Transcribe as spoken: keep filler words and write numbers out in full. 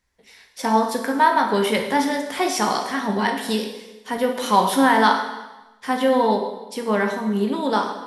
小猴子跟妈妈过去，但是太小了，它很顽皮，它就跑出来了，它就结果然后迷路了。